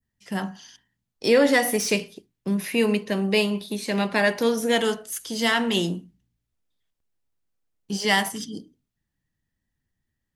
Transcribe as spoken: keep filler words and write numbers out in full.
Eu já assisti aqui um filme também que chama Para Todos os Garotos que Já Amei. Já assisti.